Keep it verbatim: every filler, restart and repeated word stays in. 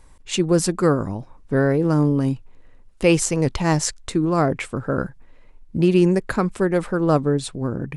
She was a girl, very lonely, facing a task too large for her, needing the comfort of her lover's word.